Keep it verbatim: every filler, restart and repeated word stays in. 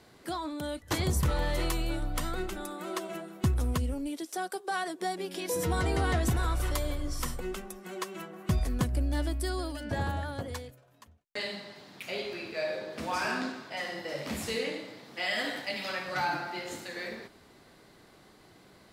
Gonna look this way, and we don't need to talk about it. Baby keeps his money where his mouth is, and I can never do it without it. And eight we go one and then two, and and you want to grab this through.